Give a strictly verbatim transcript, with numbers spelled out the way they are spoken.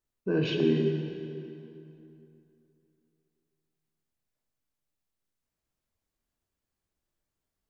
Achei.